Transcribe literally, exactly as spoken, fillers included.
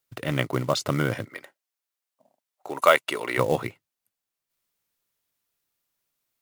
ennen kuin vasta myöhemmin, kun kaikki oli jo ohi.